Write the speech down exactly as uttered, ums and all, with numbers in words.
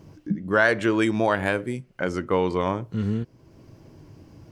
gradually more heavy as it goes on. Mm-hmm.